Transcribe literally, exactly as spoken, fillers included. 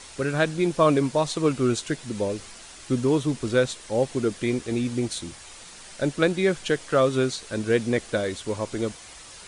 but it had been found impossible to restrict the ball to those who possessed or could obtain an evening suit, and plenty of check trousers and red neckties were hopping up